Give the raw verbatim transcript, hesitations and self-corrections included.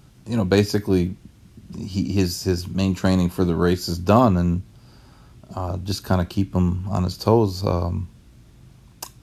you know, basically he, his his main training for the race is done, and uh, just kind of keep him on his toes. Um,